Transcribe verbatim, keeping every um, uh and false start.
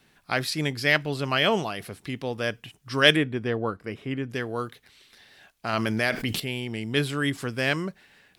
I've seen examples in my own life of people that dreaded their work. They hated their work, um, and that became a misery for them